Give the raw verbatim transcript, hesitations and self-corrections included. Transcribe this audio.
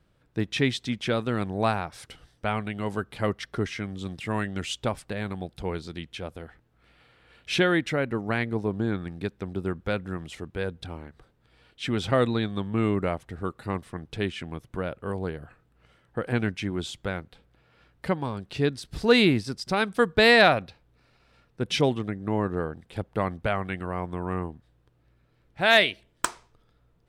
They chased each other and laughed, bounding over couch cushions and throwing their stuffed animal toys at each other. Sherry tried to wrangle them in and get them to their bedrooms for bedtime. She was hardly in the mood after her confrontation with Brett earlier. Her energy was spent. "Come on, kids, please, it's time for bed!" The children ignored her and kept on bounding around the room. "Hey!"